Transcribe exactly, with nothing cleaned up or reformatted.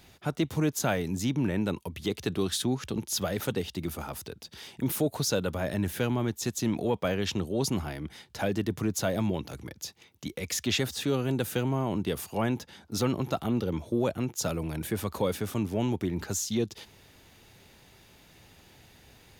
hat die Polizei in sieben Ländern Objekte durchsucht und zwei Verdächtige verhaftet. Im Fokus sei dabei eine Firma mit Sitz im oberbayerischen Rosenheim, teilte die Polizei am Montag mit. Die Ex-Geschäftsführerin der Firma und ihr Freund sollen unter anderem hohe Anzahlungen für Verkäufe von Wohnmobilen kassiert